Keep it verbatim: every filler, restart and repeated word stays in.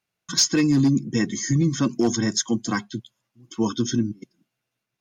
Verstrengeling bij de gunning van overheidscontracten moet worden vermeden.